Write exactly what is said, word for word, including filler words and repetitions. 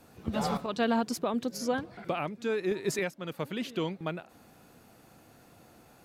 Und was für Vorteile hat es, Beamter zu sein? Beamte ist erstmal eine Verpflichtung. Man